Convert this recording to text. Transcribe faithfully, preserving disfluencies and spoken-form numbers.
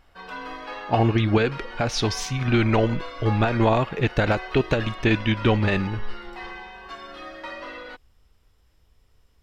Henry Webb associe le nom au manoir et à la totalité du domaine.